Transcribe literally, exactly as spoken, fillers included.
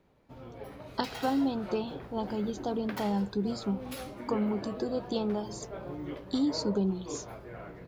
Actualmente, la calle está orientada al turismo, con multitud de tiendas y souvenirs.